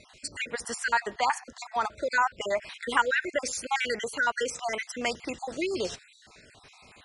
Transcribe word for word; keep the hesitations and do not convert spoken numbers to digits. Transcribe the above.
newspapers decide that that's what they want to put out there, and however they slant it is how they slant it to make people read it.